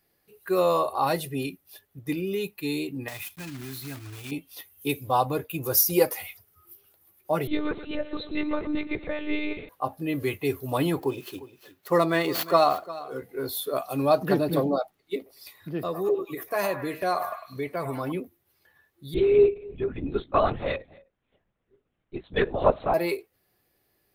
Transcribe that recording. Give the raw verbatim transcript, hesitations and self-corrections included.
एक अ, आज भी दिल्ली के नेशनल म्यूज़ियम में एक बाबर की वसीयत है और ये वसीयत उसने मरने के पहले अपने बेटे हुमायूँ को लिखी। थोड़ा मैं इसका अ, स अनुवाद जी, करना प्लीज़। चाहूँगा आपके लिए। जी। अ, वो लिखता है, बेटा बेटा हुमायूँ, ये जो हिंदुस्तान है, इसमें बहुत सारे